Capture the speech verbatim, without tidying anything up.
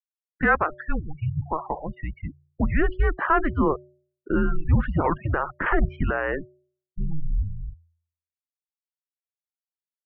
大家把退伍这句话好好学一学。我觉得其实他这个呃刘氏小儿推拿看起来，嗯，